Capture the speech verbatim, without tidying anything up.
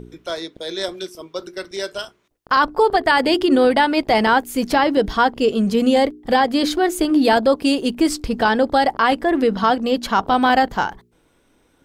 ये पहले हमने संबद्ध कर दिया था। आपको बता दें कि नोएडा में तैनात सिंचाई विभाग के इंजीनियर राजेश्वर सिंह यादव के इक्कीस ठिकानों पर आयकर विभाग ने छापा मारा था।